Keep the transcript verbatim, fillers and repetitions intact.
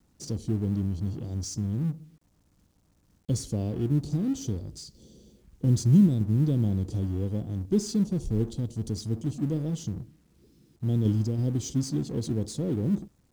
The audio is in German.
dafür, wenn die mich nicht ernst nehmen. Es war eben kein Scherz. Und niemanden, der meine Karriere ein bisschen verfolgt hat, wird das wirklich überraschen. Meine Lieder habe ich schließlich aus Überzeugung